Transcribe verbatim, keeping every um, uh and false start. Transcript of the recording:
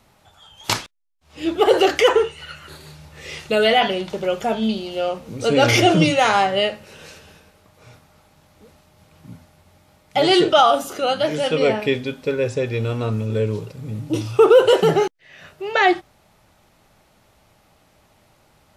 Vado a camminare. No, veramente, però cammino. Vado sì. a camminare. È nel bosco, vado a camminare. Giusto perché tutte le sedie non hanno le ruote. Ma